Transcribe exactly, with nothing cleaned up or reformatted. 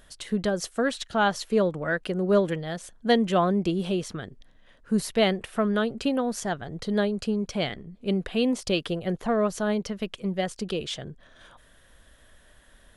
who does first-class field work in the wilderness than John D. Haseman, who spent from nineteen oh seven to nineteen ten in painstaking and thorough scientific investigation